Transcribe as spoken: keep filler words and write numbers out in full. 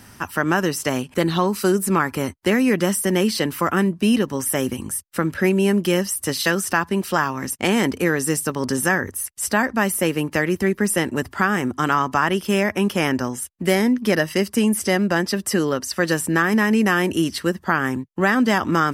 For Mother's Day, then Whole Foods Market. They're your destination for unbeatable savings. From premium gifts to show-stopping flowers and irresistible desserts. Start by saving thirty-three percent with Prime on all body care and candles. Then get a fifteen-stem bunch of tulips for just nine ninety-nine each with Prime. Round out Mom